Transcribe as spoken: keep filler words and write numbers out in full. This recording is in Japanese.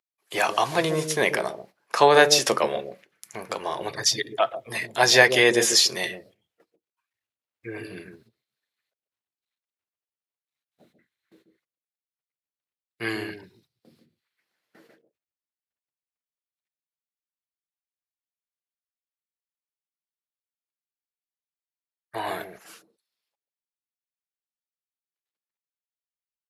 いや、あんまり似てないかな。顔立ちとかも、なんかまあ同じ、あ、ね、アジア系ですしね。うん。うん。はい。